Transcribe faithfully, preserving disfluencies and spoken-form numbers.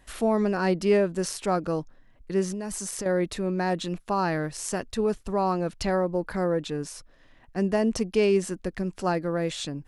form an idea of this struggle, it is necessary to imagine fire set to a throng of terrible courages, and then to gaze at the conflagration.